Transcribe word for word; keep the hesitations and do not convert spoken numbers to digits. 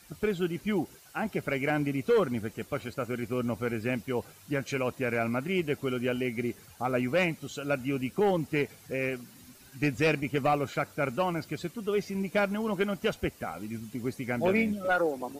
ha preso di più anche fra i grandi ritorni, perché poi c'è stato il ritorno per esempio di Ancelotti al Real Madrid, quello di Allegri alla Juventus, l'addio di Conte, eh, De Zerbi che va allo Shakhtar Donetsk. Se tu dovessi indicarne uno che non ti aspettavi di tutti questi cambiamenti. Mourinho alla Roma.